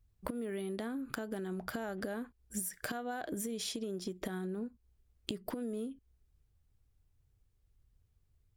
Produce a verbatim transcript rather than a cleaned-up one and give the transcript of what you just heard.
ikumi rwenda nkaaga na mukaaga zikaba ziri shiringi itaano ikumi